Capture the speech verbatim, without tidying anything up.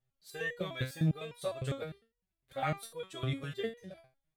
ସେ ଏକ machine gun ସହଯୋଗରେ ଫ୍ରାନ୍ସକୁ ଚୋରି ହୋଇ ଯାଇଥିଲା।